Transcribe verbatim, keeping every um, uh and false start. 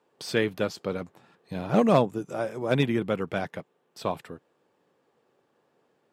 saved us, but um, yeah, I don't know. I, I need to get a better backup software.